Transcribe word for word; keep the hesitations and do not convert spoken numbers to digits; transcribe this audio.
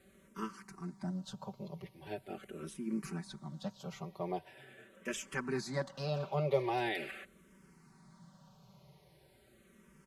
acht und dann zu gucken, ob ich um halb acht oder sieben, vielleicht sogar um sechs Uhr schon komme. Das stabilisiert ihn ungemein.